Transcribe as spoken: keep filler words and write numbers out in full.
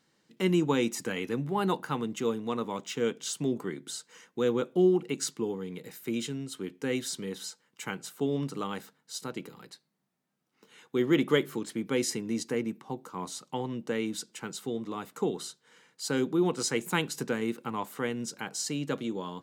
any way today, then why not come and join one of our church small groups where we're all exploring Ephesians with Dave Smith's Transformed Life Study Guide. We're really grateful to be basing these daily podcasts on Dave's Transformed Life course. So we want to say thanks to Dave and our friends at C W R